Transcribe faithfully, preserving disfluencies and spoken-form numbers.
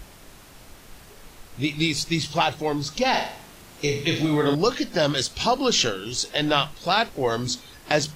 the, these these platforms get. If, if we were to look at them as publishers and not platforms, as